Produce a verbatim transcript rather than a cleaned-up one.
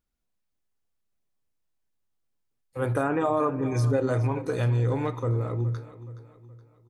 طب انت يعني اقرب بالنسبه لك مامتك يعني امك ولا ابوك؟